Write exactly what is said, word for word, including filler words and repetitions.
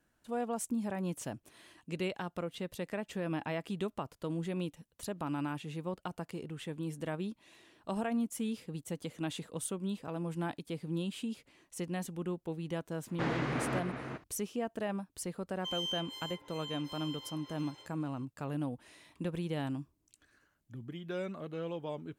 Svoje vlastní hranice. Kdy a proč je překračujeme a jaký dopad to může mít třeba na náš život a taky i duševní zdraví? O hranicích, více těch našich osobních, ale možná i těch vnějších, si dnes budu povídat s mým hostem, psychiatrem, psychoterapeutem, adiktologem, panem docentem Kamilem Kalinou. Dobrý den. Dobrý den, Adélo, vám i